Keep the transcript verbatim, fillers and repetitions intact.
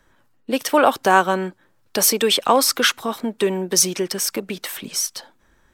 liegt wohl auch daran, dass sie durch ausgesprochen dünn besiedeltes Gebiet fließt.